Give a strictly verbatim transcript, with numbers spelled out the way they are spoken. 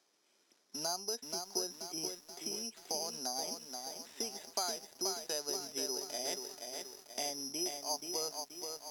Number sequence is T four nine six five two seven zero S and date of birth